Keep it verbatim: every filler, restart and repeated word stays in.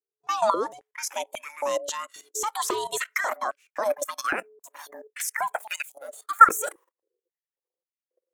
Però, aspetti della legge, se tu sei in disaccordo con questa idea, ti prego, ascolta fino alla fine e forse